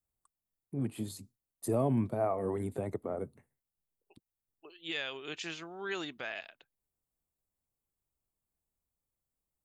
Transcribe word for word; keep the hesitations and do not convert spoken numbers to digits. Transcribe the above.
which is dumb power when you think about it. Yeah, which is really bad.